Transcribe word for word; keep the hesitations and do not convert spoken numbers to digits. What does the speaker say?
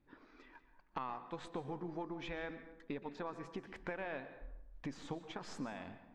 A to z toho důvodu, že je potřeba zjistit, které ty současné